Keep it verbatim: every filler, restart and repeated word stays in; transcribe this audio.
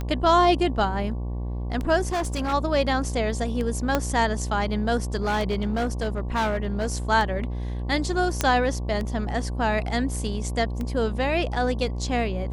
Goodbye, goodbye. And protesting all the way downstairs that he was most satisfied and most delighted and most overpowered and most flattered, Angelo Cyrus Bentham, Esquire, M C, stepped into a very elegant chariot,